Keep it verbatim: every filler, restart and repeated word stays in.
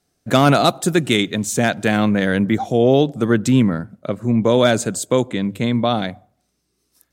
gone up to the gate and sat down there, and behold, the Redeemer, of whom Boaz had spoken, came by.